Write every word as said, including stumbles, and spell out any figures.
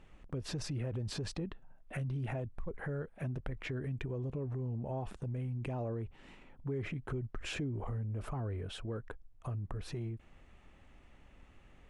But Sissy had insisted, and he had put her and the picture into a little room off the main gallery where she could pursue her nefarious work unperceived.